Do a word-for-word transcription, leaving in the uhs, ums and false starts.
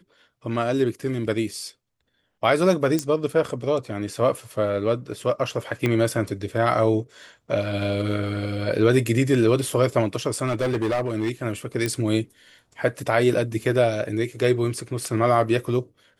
هم اقل بكتير من باريس. وعايز اقول لك باريس برضه فيها خبرات، يعني سواء في في الواد، سواء اشرف حكيمي مثلا في الدفاع، او آه الواد الجديد، الواد الصغير تمنتاشر سنه ده اللي بيلعبه انريكي، انا مش فاكر اسمه ايه. حته عيل قد كده انريكي جايبه يمسك نص الملعب ياكله.